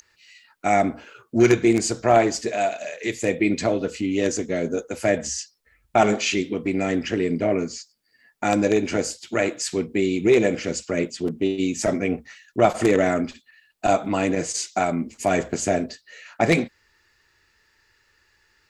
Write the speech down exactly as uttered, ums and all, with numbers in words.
um, would have been surprised uh, if they'd been told a few years ago that the Fed's balance sheet would be nine trillion dollars and that interest rates would be, real interest rates would be something roughly around uh, minus um, five percent. I think